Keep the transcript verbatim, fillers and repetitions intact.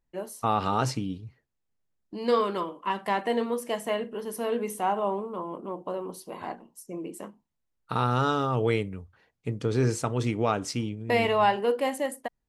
Dios. Ajá, sí. No, no, acá tenemos que hacer el proceso del visado, aún no, no podemos viajar sin visa. Ah, bueno. Entonces estamos igual, sí. Pero algo que se está